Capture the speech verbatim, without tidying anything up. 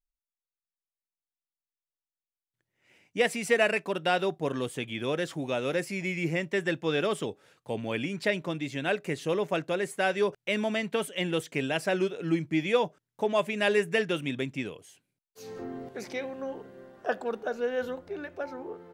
Y así será recordado por los seguidores, jugadores y dirigentes del poderoso, como el hincha incondicional que solo faltó al estadio en momentos en los que la salud lo impidió, como a finales del dos mil veintidós. Es que uno, acordarse de eso, ¿qué le pasó?